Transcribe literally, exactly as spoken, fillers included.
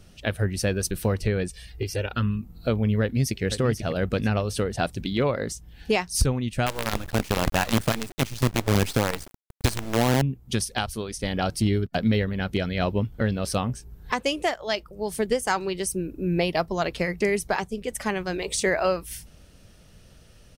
I've heard you say this before too, is you said um uh, when you write music, you're a storyteller, but not all the stories have to be yours. Yeah. So when you travel around the country like that and you find these interesting people in their stories, does one just absolutely stand out to you that may or may not be on the album or in those songs? I think that, like, well, for this album, we just made up a lot of characters, but I think it's kind of a mixture of